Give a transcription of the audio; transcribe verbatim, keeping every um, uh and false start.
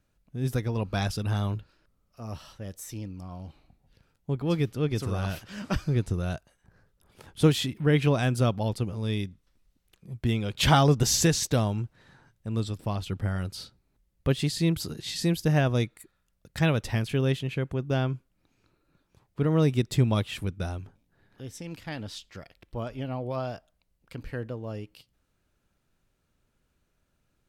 He's like a little basset hound. Oh, that scene though. We'll we'll get we'll get it's to rough. that. We'll get to that. So she Rachel ends up ultimately being a child of the system and lives with foster parents. But she seems she seems to have like kind of a tense relationship with them. We don't really get too much with them. They seem kind of strict, but you know what? Compared to like